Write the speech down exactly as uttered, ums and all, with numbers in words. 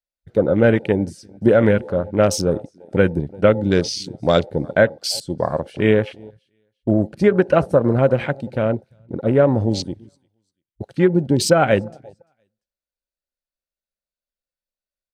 كان امريكانز بامريكا، ناس زي فريدريك دوغلاس ومالكوم اكس وبعرفش ايش، وكتير بتاثر من هذا الحكي كان من ايام ما هو صغير، وكتير بده يساعد